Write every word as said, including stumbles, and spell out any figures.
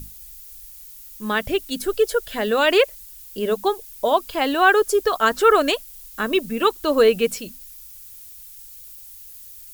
মাঠে কিছু কিছু খেলোয়াড়ের এরকম অখেলোয়াড়োচিত আচরণে আমি বিরক্ত হয়ে গেছি।